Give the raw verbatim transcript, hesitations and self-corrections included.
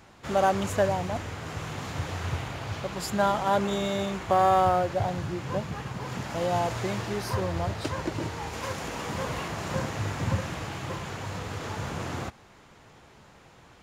Maraming salamat. Tapos na ang aming pagdaan dito. Kaya thank you so much.